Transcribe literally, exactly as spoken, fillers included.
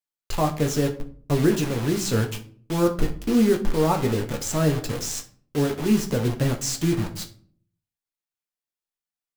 talk as if original research were a peculiar prerogative of scientists, or at least of advanced students.